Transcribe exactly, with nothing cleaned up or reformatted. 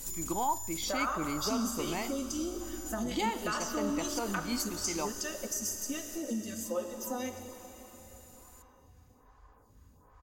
plus grand péché que les hommes commettent, bien que certaines personnes disent que c'est leur